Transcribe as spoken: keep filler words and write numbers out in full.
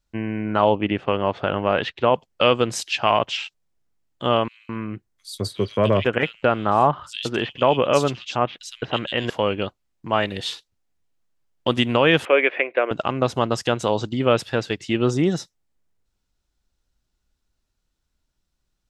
genau, wie die Folgenaufteilung war. Ich glaube, Irvin's Charge. Ähm, Was, was war da? direkt danach, also ich glaube, Irvin's Charge ist am Ende der Folge, meine ich. Und die neue Folge fängt damit an, dass man das Ganze aus Levi's Perspektive sieht.